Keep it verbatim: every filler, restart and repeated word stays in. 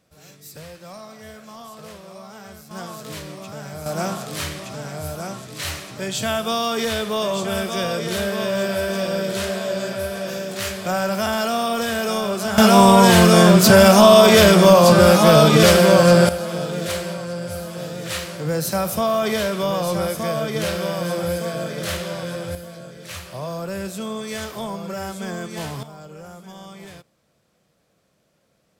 صدای ما رو از نزدیک کردم به شبای باب قبله برقرار روزن و انتهای باب قبله به صفای باب قبله آرزوی عمرم محرمای